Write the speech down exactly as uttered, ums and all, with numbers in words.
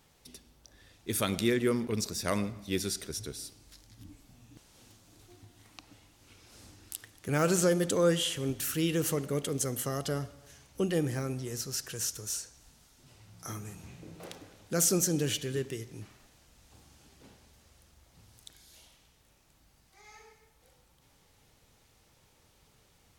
Evangelium unseres Herrn Jesus Christus. Gnade sei mit euch und Friede von Gott, unserem Vater und dem Herrn Jesus Christus. Amen. Lasst uns in der Stille beten.